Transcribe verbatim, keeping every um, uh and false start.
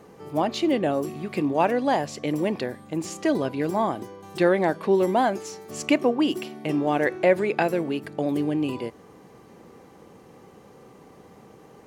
Want you to know you can water less in winter and still love your lawn. During our cooler months, skip a week and water every other week only when needed.